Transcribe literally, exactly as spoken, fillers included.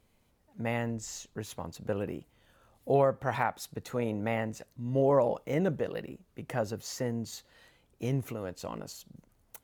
man's responsibility, or perhaps between man's moral inability because of sin's influence on us.